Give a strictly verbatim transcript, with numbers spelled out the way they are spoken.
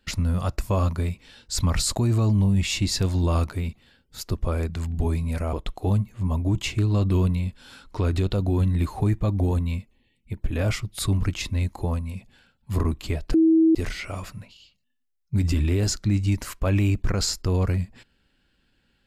отвагой, с морской волнующейся влагой, вступает в бой неравный конь, в могучие ладони кладет огонь лихой погони, и пляшут сумрачные кони в руке державной, где лес глядит в полей просторы,